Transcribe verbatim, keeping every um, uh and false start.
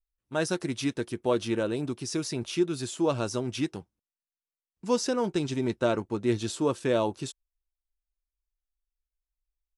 Mas acredita que pode ir além do que seus sentidos e sua razão ditam? Você não tem de limitar o poder de sua fé ao que